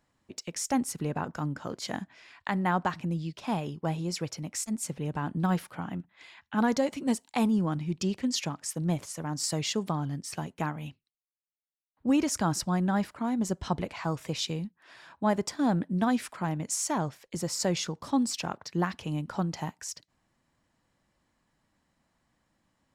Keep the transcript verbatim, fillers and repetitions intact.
extensively about gun culture, and now back in the U K, where he has written extensively about knife crime. And I don't think there's anyone who deconstructs the myths around social violence like Gary. We discuss why knife crime is a public health issue, why the term knife crime itself is a social construct lacking in context.